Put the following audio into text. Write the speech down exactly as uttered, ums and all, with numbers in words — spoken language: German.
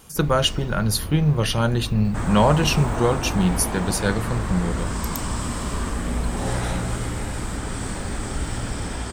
Das beste Beispiel eines frühen wahrscheinlichen nordischen Goldschmieds, der bisher gefunden wurde.